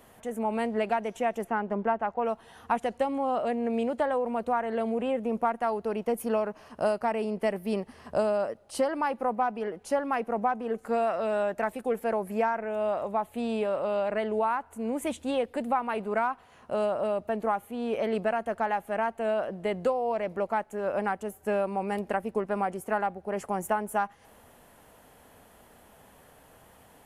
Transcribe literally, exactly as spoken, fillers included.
acest moment legat de ceea ce s-a întâmplat acolo. Așteptăm în minutele următoare lămuriri din partea autorităților uh, care intervin. Uh, cel mai probabil, cel mai probabil că uh, traficul feroviar uh, va fi uh, reluat. Nu se știe cât va mai dura uh, uh, pentru a fi eliberată calea ferată. De două ore blocat uh, în acest moment traficul pe magistrala București-Constanța.